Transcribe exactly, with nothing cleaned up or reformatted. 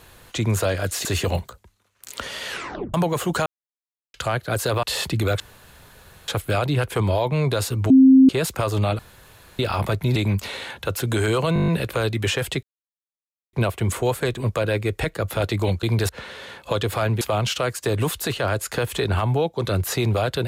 gestiegen sei als Sicherung. Hamburger Flughafen streikt als erwartet. Die Gewerkschaft Verdi hat für morgen das Verkehrspersonal die Arbeit niederlegen. Dazu gehören etwa die Beschäftigten auf dem Vorfeld und bei der Gepäckabfertigung. Wegen des heute fallen Warnstreiks der Luftsicherheitskräfte in Hamburg und an zehn weiteren